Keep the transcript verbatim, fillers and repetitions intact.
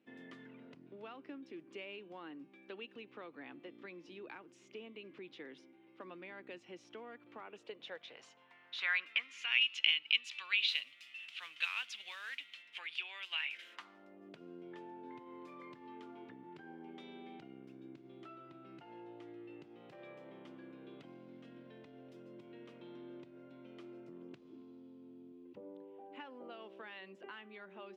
Welcome to Day One, the weekly program that brings you outstanding preachers from America's historic Protestant churches, sharing insight and inspiration from God's Word for your life. Hello, friends. I'm your host,